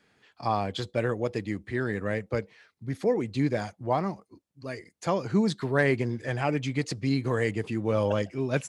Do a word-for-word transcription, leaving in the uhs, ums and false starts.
uh, just better at what they do, period. Right. But before we do that, why don't like tell who is Greg and, and how did you get to be Greg, if you will? Like, let's